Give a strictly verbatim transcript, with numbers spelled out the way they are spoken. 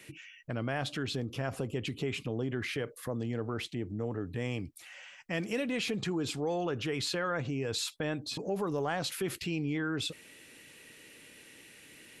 and a master's in Catholic educational leadership from the University of Notre Dame. And in addition to his role at JSerra, he has spent over the last fifteen years